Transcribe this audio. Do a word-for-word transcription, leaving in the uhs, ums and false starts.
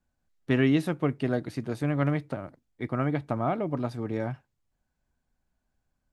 Pero ¿y eso es porque la situación económica está, económica está mal o por la seguridad?